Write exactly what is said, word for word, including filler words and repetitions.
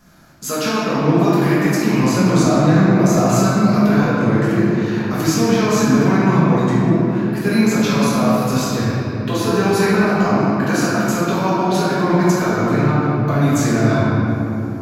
Začala promlouvat kritickým hlasem do záměru na zásadní a drahé projekty a vysloužila si nevoli mnoha politiků, kterým začala stát v cestě. To se dělo zejména tam, kde se akcentovala pouze ekonomická rovina a nic jiného.